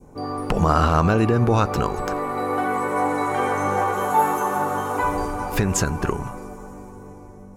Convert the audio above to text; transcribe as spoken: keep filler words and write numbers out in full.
Pomáháme lidem bohatnout. Fincentrum.